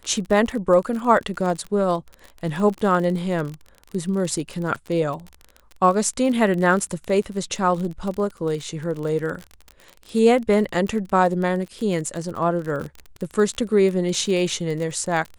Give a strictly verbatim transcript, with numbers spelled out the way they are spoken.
She bent her broken heart to God's will and hoped on in Him, whose mercy cannot fail. Augustine had announced the faith of his childhood publicly, she heard later. He had been entered by the Manichaeans as an auditor, the first degree of initiation in their sect.